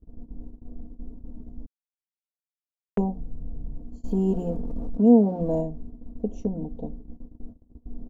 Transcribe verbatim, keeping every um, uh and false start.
Сири, не умная. Почему-то.